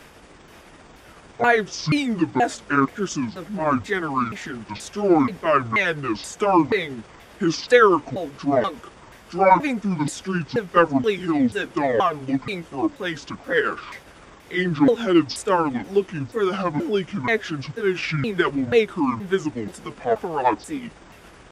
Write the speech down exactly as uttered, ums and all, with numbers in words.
I've seen the best actresses of my generation destroyed by madness, starving, hysterical drunk, driving through the streets of Beverly Hills at dawn looking for a place to crash. Angel-headed starlet looking for the heavenly connection to the machine that will make her invisible to the paparazzi.